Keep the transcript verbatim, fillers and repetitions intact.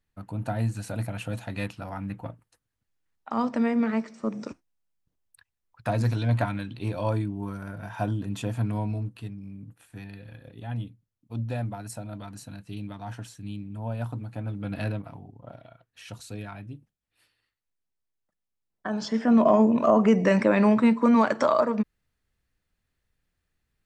فكنت عايز أسألك على شوية حاجات لو عندك وقت. اه، تمام، معاك، اتفضل. كنت عايز أكلمك عن ال إيه آي، وهل أنت شايف إن هو ممكن في يعني قدام، بعد سنة، بعد سنتين، بعد عشر سنين، إن هو ياخد مكان البني آدم أو آه، الشخصية عادي؟ انا شايفه انه اه اه جدا كمان، وممكن يكون وقت اقرب.